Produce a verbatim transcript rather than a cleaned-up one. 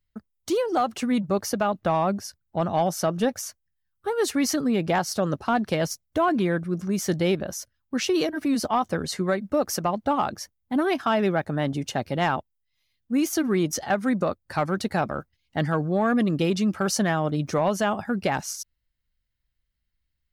Do you love to read books about dogs on all subjects? I was recently a guest on the podcast Dog-Eared with Lisa Davis, where she interviews authors who write books about dogs, and I highly recommend you check it out. Lisa reads every book cover to cover, and her warm and engaging personality draws out her guests